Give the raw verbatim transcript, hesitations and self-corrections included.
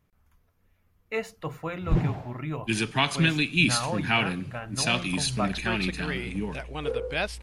Esto fue lo que ocurrió. It is approximately east from Howden and southeast from the county town of York. That one of the best